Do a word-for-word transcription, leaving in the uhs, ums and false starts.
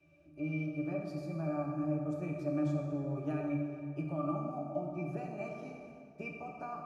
Η κυβέρνηση σήμερα υποστήριξε μέσω του Γιάννη Οικονόμου ότι δεν έχει τίποτα